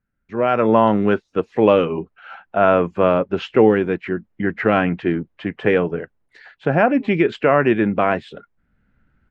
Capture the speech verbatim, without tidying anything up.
right along with the flow of uh, the story that you're you're trying to to tell there. So how did you get started in bison?